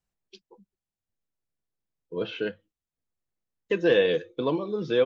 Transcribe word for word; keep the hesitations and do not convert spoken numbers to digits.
Poxa. Quer dizer, pelo menos eu